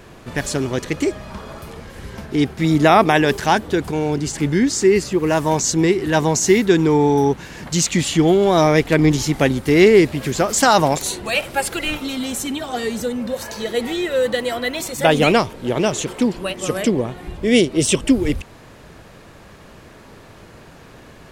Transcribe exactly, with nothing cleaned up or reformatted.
aux personnes retraitées. Et puis là, bah, le tract qu'on distribue, c'est sur l'avancée de nos discussions avec la municipalité et puis tout ça, ça avance. Oui, parce que les, les, les seniors, euh, ils ont une bourse qui est réduite euh, d'année en année, c'est ça? Bah, il y en a, il y en a surtout, ouais, surtout, ouais. Hein. Oui, et surtout. Et